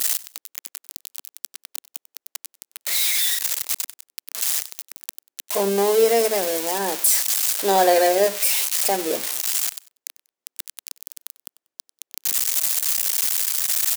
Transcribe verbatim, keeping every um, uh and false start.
O no hubiera gravedad. No, la gravedad cambia.